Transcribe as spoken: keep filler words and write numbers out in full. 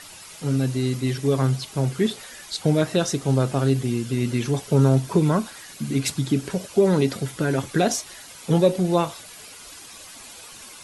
on a des, des joueurs un petit peu en plus. Ce qu'on va faire, c'est qu'on va parler des, des, des joueurs qu'on a en commun, expliquer pourquoi on les trouve pas à leur place. On va pouvoir